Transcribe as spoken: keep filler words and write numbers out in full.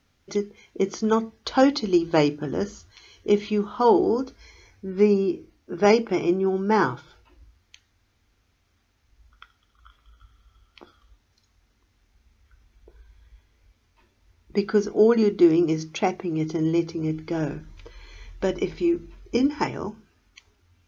It's not totally vaporless if you hold the vapor in your mouth. Because all you're doing is trapping it and letting it go. But if you inhale,